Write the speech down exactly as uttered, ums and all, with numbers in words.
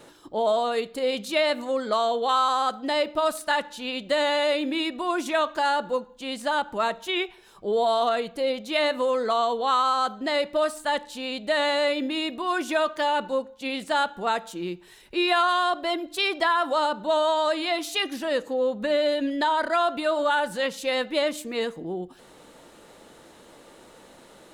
Oj ty dziewulo ładnej postaci, dej mi buzioka, Bóg ci zapłaci. Oj ty dziewulo ładnej postaci, dej mi buzioka, Bóg ci zapłaci. Ja bym ci dała, boję się grzechu, bym narobiła ze siebie śmiechu.